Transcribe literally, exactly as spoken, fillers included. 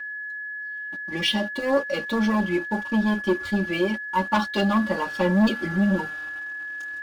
Le château est aujourd'hui propriété privée appartenant à la famille Luneau.